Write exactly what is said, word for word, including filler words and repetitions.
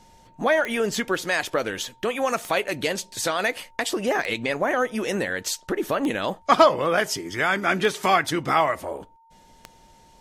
Why aren't you in Super Smash Brothers? Don't you want to fight against Sonic? Actually, yeah, Eggman, why aren't you in there? It's pretty fun, you know. Oh, well, that's easy. I'm, I'm just far too powerful.